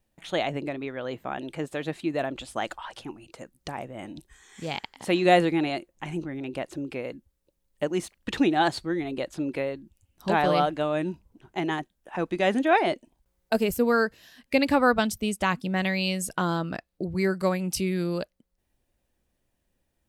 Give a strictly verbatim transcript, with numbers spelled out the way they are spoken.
actually, I think, going to be really fun because there's a few that I'm just like, oh, I can't wait to dive in. Yeah. So you guys are going to, I think we're going to get some good, at least between us, we're going to get some good Hopefully. dialogue going. And I hope you guys enjoy it. Okay, so we're going to cover a bunch of these documentaries. Um, we're going to